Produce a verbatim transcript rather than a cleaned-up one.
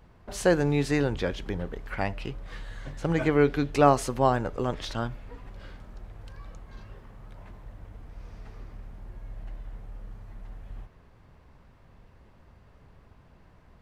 I'd say the New Zealand judge had been a bit cranky. Somebody give her a good glass of wine at the lunchtime.